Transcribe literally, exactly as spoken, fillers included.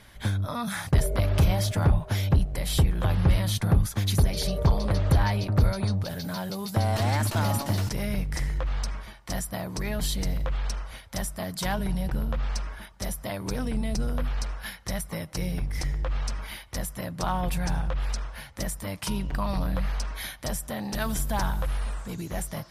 Uh, that's that Castro. Eat that shit like Mastros. She say she on a diet, girl, you better not lose that ass. That's that dick. That's that real shit. That's that jelly nigga. That's that really nigga. That's that dick. That's that ball drop. That's that keep going. That's that never stop. Baby, that's that